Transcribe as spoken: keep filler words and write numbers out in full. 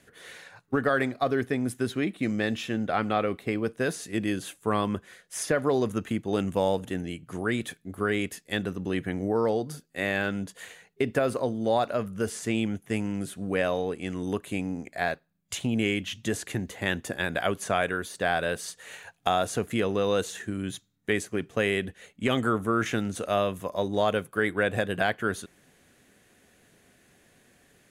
Regarding other things this week, you mentioned I'm Not Okay With This. It is from several of the people involved in the great, great End of the Bleeping World, and it does a lot of the same things well in looking at teenage discontent and outsider status. Uh, Sophia Lillis, who's basically played younger versions of a lot of great redheaded actresses,